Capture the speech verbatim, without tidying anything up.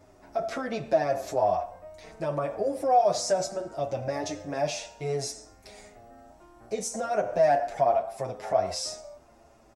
a pretty bad flaw. Now, my overall assessment of the Magic Mesh is it's not a bad product for the price.